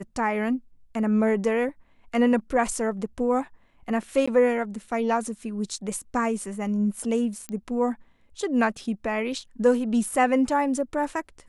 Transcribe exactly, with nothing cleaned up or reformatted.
a tyrant, and a murderer, and an oppressor of the poor, and a favorer of the philosophy which despises and enslaves the poor, should not he perish, though he be seven times a prefect?